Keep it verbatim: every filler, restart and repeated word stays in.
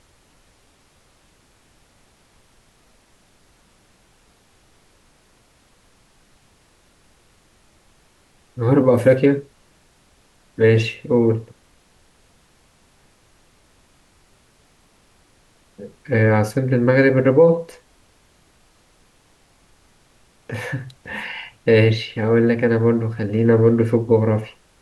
غرب أفريقيا. ماشي قول. آه، عاصمة المغرب الرباط. ماشي هقول لك أنا برضو، خلينا برضو في الجغرافيا.